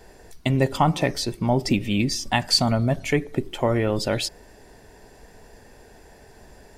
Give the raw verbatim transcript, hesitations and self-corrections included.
In the context of multiviews, axonometric pictorials are